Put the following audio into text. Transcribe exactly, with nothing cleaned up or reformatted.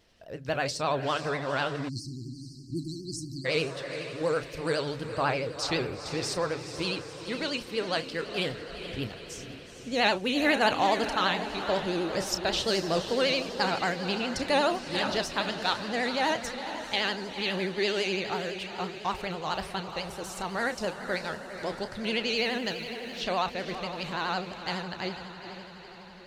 that I saw wandering around the museum were thrilled by it too, to sort of be, you really feel like you're in Peanuts. Yeah, we hear that all the time, people who, especially locally, uh, are meaning to go yeah. and just haven't gotten there yet. And, you know, we really are um, offering a lot of fun things this summer to bring our local community in and show off everything we have. And I